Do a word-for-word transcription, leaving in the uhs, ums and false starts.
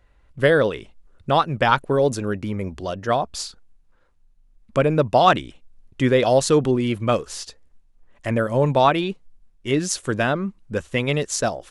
Verily, not in backworlds and redeeming blood drops, but in the body do they also believe most, and their own body is, for them, the thing in itself.